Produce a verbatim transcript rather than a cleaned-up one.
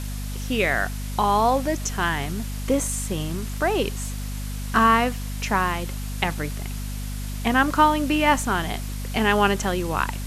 hear all the time this same phrase. I've tried everything, and I'm calling B S on it, and I want to tell you why.